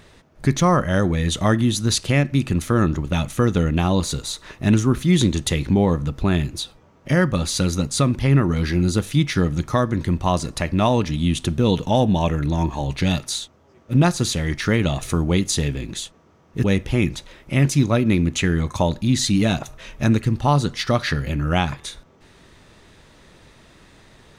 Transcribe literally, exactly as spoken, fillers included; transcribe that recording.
Qatar Airways argues this can't be confirmed without further analysis, and is refusing to take more of the planes. Airbus says that some paint erosion is a feature of the carbon composite technology used to build all modern long-haul jets, a necessary trade-off for weight savings. Way paint, anti-lightning material called E C F, and the composite structure interact.